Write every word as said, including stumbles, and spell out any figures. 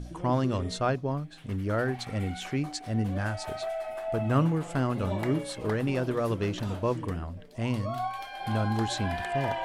crawling on sidewalks, in yards, and in streets, and in masses. But none were found on roofs or any other elevation above ground, and none were seen to fall.